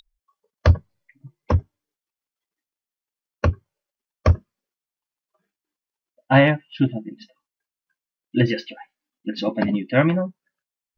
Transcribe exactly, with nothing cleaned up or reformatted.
I have two things installed. Let's just try. Let's open a new terminal.